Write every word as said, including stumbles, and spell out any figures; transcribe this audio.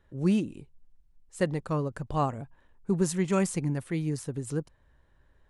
"We," said Nicola Caparra, who was rejoicing in the free use of his lips.